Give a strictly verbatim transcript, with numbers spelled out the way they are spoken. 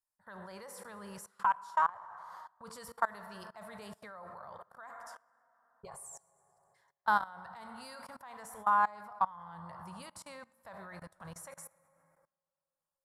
her latest release, Hot Shot, which is part of the Everyday Hero world, correct? Yes. Um, and you can find us live on the YouTube, February the twenty-sixth.